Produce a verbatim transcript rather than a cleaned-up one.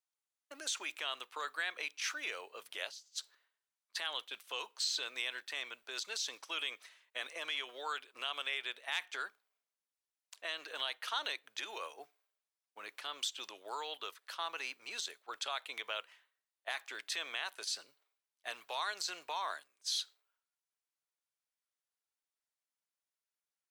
And this week on the program, a trio of guests, talented folks in the entertainment business, including an Emmy Award-nominated actor and an iconic duo when it comes to the world of comedy music. We're talking about actor Tim Matheson and Barnes and Barnes.